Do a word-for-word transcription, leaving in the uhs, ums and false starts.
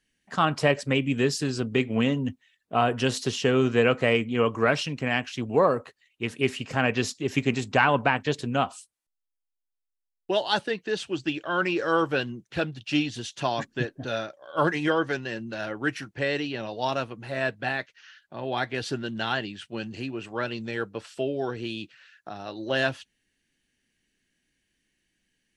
context, maybe this is a big win uh, just to show that, okay, you know, aggression can actually work if if you kind of just, if you could just dial it back just enough. Well, I think this was the Ernie Irvan come to Jesus talk that uh, Ernie Irvan and uh, Richard Petty and a lot of them had back, oh, I guess in the nineties when he was running there before he uh, left